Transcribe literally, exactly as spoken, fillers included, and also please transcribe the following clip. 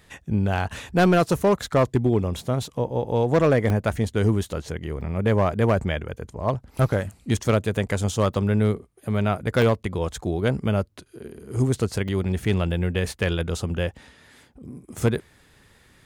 Nej. Nej, men alltså folk ska alltid bo någonstans och, och, och våra lägenheter finns då i huvudstadsregionen och det var, det var ett medvetet val. Okay. Just för att jag tänker som så att om det nu, jag menar, det kan ju alltid gå åt skogen, men att uh, huvudstadsregionen i Finland är nu det stället då som det, för det